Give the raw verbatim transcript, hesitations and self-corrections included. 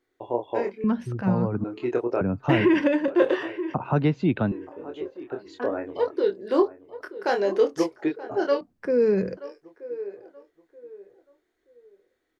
ははあは。りますスーパーワーか？ルド聞いたことあります。はい。あ、激しい感じですよね。激しい激しくはないのかな。ちょっとロックかな、どっちロックかな。ロック。